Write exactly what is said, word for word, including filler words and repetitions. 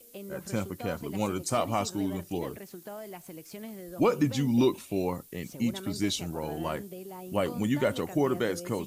at Tampa Catholic, one of the top high schools in Florida. What did you look for in each position role? Like, like when you got your quarterbacks coach,